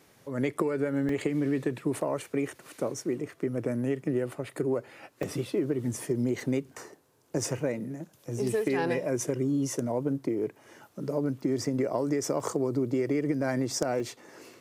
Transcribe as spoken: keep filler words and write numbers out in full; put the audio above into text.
Aber nicht gut, wenn man mich immer wieder darauf anspricht, auf das, weil ich bin mir dann irgendwie fast geruhen. Es ist übrigens für mich nicht ein Rennen. Es ist, ist für mich ein riesen Abenteuer. Und Abenteuer sind ja all die Sachen, wo du dir irgendwann sagst,